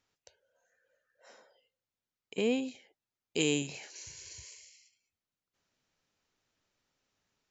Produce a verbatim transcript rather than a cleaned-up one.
эй эй